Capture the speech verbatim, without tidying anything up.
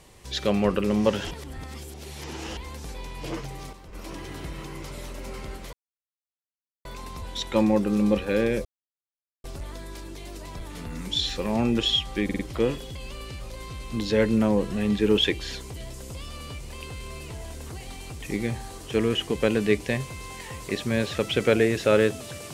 इसका model number इसका model number है surround speaker Z nine zero six. ठीक है, चलो इसको पहले देखते हैं। इसमें सबसे पहले ये सारे